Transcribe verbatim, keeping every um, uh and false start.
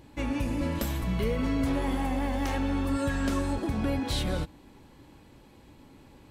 đêm nghe mưa lũ bên trời.